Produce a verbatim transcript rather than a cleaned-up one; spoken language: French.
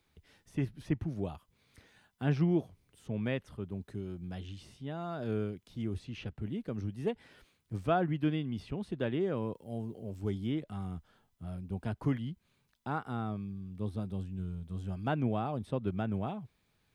ses, ses pouvoirs. Un jour, son maître, donc euh, magicien, euh, qui est aussi chapelier, comme je vous disais, va lui donner une mission, c'est d'aller euh, en, envoyer un, un, donc un colis à un, dans, un, dans, une, dans un manoir, une sorte de manoir,